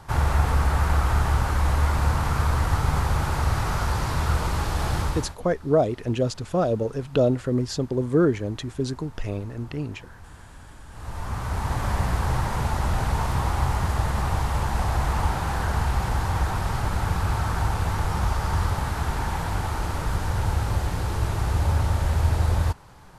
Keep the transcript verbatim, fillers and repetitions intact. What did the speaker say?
It's quite right and justifiable if done from a simple aversion to physical pain and danger.